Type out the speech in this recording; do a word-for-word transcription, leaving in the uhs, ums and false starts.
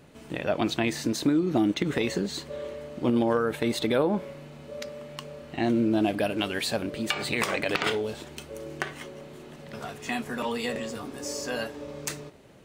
Yeah, that one's nice and smooth on two faces. One more face to go. And then I've got another seven pieces here I gotta deal with. I've chamfered all the edges on this uh,